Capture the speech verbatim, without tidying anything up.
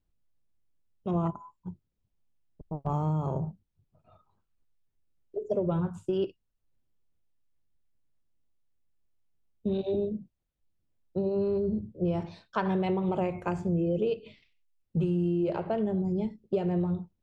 Wow, wow. Seru banget sih. Hmm, hmm, ya, karena memang mereka sendiri di apa namanya, ya memang